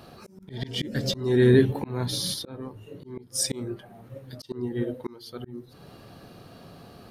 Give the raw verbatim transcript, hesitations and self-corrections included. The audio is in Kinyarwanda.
Lil G akenyerere ku masaro y'imitsindo.